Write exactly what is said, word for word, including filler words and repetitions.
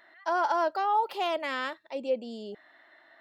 เออ ๆ ก็โอเคนะ ไอเดียดี